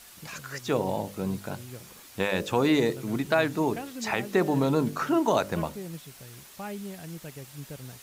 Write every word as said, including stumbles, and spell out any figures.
다 크죠. 그러니까 예, 저희 우리 딸도 잘 때 보면은 크는 것 같아 막.